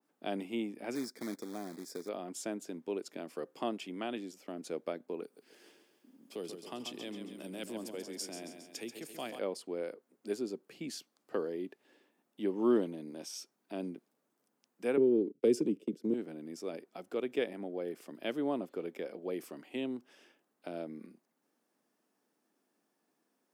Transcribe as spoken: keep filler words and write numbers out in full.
And he, as he's coming to land, he says, oh, I'm sensing bullets going for a punch. He manages to throw himself back, bullet throws a punch at him, and everyone's basically saying, take your fight elsewhere. This is a peace parade. You're ruining this. And Daredevil basically keeps moving, and he's like, I've got to get him away from everyone. I've got to get away from him. Um,